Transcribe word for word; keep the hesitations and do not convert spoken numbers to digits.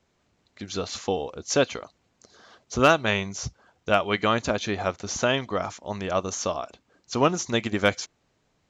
gives us four, et cetera. So that means that we're going to actually have the same graph on the other side. So when it's negative x